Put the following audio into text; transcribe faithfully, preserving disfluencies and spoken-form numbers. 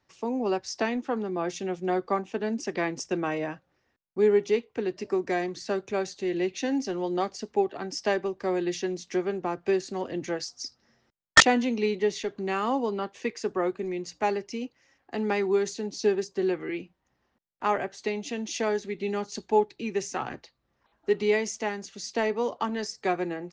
Fung will abstain from the motion of no confidence against the Mayor. We reject political games so close to elections and will not support unstable coalitions driven by personal interests. Changing leadership now will not fix a broken municipality and may worsen service delivery. Our abstention shows we do not support either side. The D A stands for stable, honest governance.